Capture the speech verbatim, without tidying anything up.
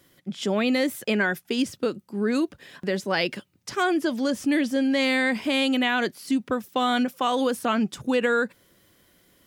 Join us in our Facebook group. There's like tons of listeners in there hanging out. It's super fun. Follow us on Twitter.